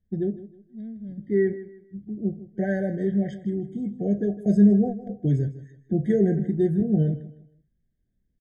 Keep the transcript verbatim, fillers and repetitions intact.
entendeu? Uhum. Porque para ela mesmo, acho que o que importa é eu fazendo alguma coisa. Porque eu lembro que teve um ano